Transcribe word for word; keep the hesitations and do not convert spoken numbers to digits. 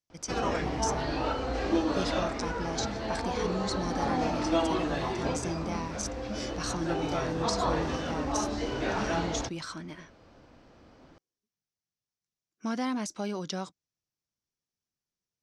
اعتقاد است. یک بار قبلش وقتی هنوز مادرم به خاطر ولادم زنده است و خانواده هنوز خانواده است و هنوز توی خانه ام. مادرم از پای اجاق